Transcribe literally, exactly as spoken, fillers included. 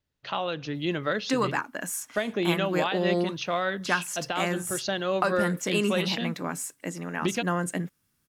college or university do about this. Frankly, you and know why they can charge a thousand percent over open to inflation? Anything happening to us as anyone else. Because no one's in